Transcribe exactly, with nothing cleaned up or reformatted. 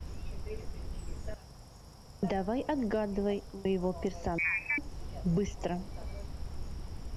Давай отгадывай моего персонажа быстро.